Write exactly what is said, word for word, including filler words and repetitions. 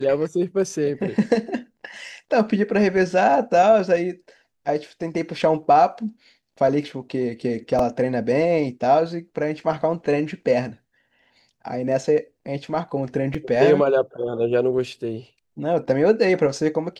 Já vocês pra sempre. Então, eu pedi pra revezar e tal, aí, aí tipo, tentei puxar um papo, falei tipo, que, que, que ela treina bem e tal, e pra gente marcar um treino de perna. Aí nessa a gente marcou um treino de Odeio perna. malhar perna, já não gostei. Não, eu também odeio, pra você ver como